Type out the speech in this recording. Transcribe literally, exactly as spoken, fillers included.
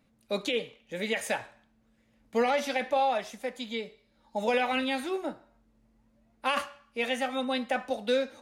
Ok, je vais dire ça. Pour le reste, j'irai pas, je suis fatigué. Envoie-leur un lien Zoom. Ah, et réserve-moi une table pour deux.